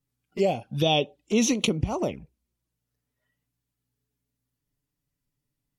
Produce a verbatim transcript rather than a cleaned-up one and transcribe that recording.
Yeah. That isn't compelling.